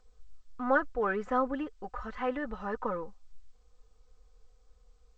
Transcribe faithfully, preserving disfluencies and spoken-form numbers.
মই পৰি যাওঁ বুলি ওখ ঠাইলৈ ভয় কৰোঁ।